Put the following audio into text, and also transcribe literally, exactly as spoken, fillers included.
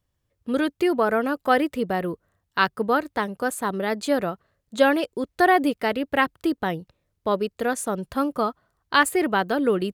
ମୃତ୍ୟୁବରଣ କରିଥିବାରୁ ଆକବର ତାଙ୍କ ସାମ୍ରାଜ୍ୟର ଜଣେ ଉତ୍ତରାଧିକାରୀ ପ୍ରାପ୍ତି ପାଇଁ ପବିତ୍ର ସନ୍ଥଙ୍କ ଆଶୀର୍ବାଦ ଲୋଡ଼ି